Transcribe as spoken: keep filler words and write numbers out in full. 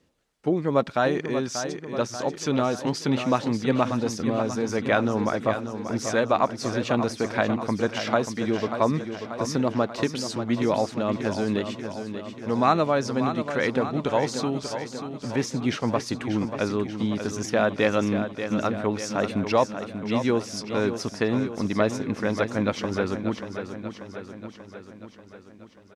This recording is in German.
Punkt Nummer drei ist, das ist optional, das musst du nicht machen. Wir machen das immer sehr, sehr gerne, um einfach uns selber abzusichern, dass wir kein komplett Scheiß-Video bekommen. Das sind nochmal Tipps zu Videoaufnahmen persönlich. Normalerweise, wenn du die Creator gut raussuchst, wissen die schon, was sie tun. Also die, das ist ja deren, in Anführungszeichen, Job, Videos äh, zu filmen, und die meisten Influencer können das schon sehr, sehr gut.